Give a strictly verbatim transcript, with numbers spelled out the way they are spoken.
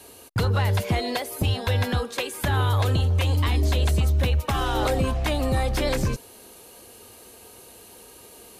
Good vibes, Hennessy with no chaser. Only thing I chase is paper. Only thing I chase is